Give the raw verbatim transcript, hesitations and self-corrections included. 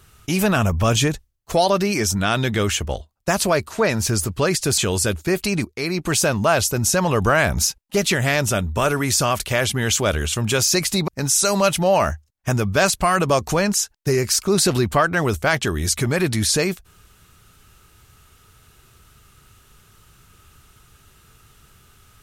Even on a budget, quality is non-negotiable. That's why Quince is the place to essentials at fifty to eighty percent less than similar brands. Get your hands on buttery soft cashmere sweaters from just sixty dollars and so much more. And the best part about Quince, they exclusively partner with factories committed to safe.